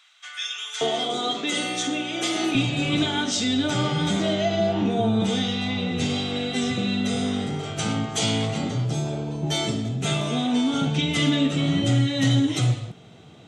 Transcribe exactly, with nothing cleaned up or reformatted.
Between us, you know, they're moving. Now I'm looking again.